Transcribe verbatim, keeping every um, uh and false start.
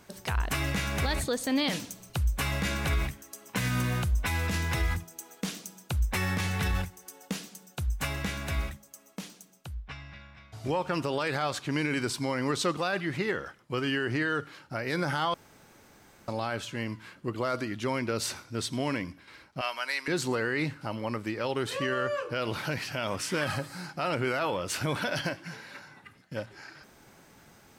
with God. Let's listen in. Welcome to Lighthouse Community this morning. We're so glad you're here. Whether you're here uh, in the house, on live stream, we're glad that you joined us this morning. Uh, my name is Larry. I'm one of the elders here at Lighthouse. I don't know who that was. yeah.